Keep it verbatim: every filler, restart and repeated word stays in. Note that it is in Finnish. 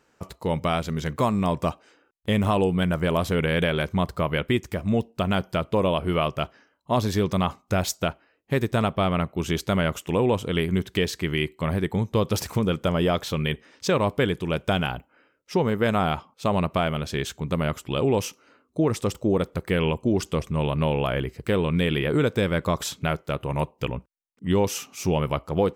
jatkoon pääsemisen kannalta. En halua mennä vielä asioiden edelleen, että matka on vielä pitkä, mutta näyttää todella hyvältä. Aasisiltana tästä heti tänä päivänä, kun siis tämä jakso tulee ulos, eli nyt keskiviikkona, heti kun toivottavasti kuuntelet tämän jakson, niin seuraava peli tulee tänään. Suomi-Venäjä samana päivänä siis, kun tämä jakso tulee ulos, kuudestoista kuudetta kello kuusitoista nolla nolla, eli kello neljä. Yle T V kaksi näyttää tuon ottelun. Jos Suomi vaikka voittaa